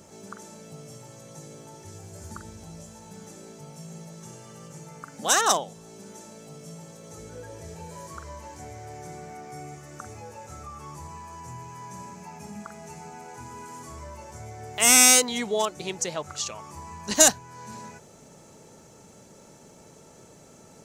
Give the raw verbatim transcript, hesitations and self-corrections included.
Wow! And you want him to help you shop.